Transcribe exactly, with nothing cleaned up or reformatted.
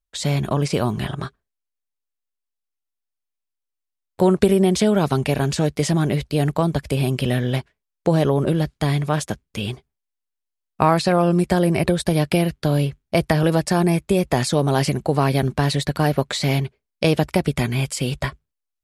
kehitykseen olisi ongelma. Kun Pirinen seuraavan kerran soitti saman yhtiön kontaktihenkilölle, puheluun yllättäen vastattiin. ArcelorMittalin edustaja kertoi, että he olivat saaneet tietää suomalaisen kuvaajan pääsystä kaivokseen, eivätkä pitäneet siitä.